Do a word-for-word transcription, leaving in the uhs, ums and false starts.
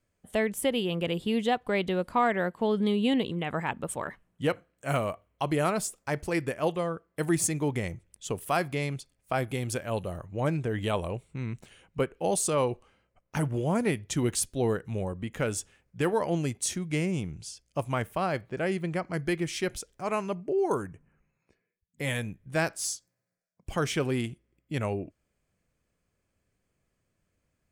Third City and get a huge upgrade to a card or a cool new unit you've never had before. Yep. Uh, I'll be honest, I played the Eldar every single game. So five games, five games of Eldar. One, they're yellow. Hmm. But also, I wanted to explore it more because there were only two games of my five that I even got my biggest ships out on the board. And that's partially, you know,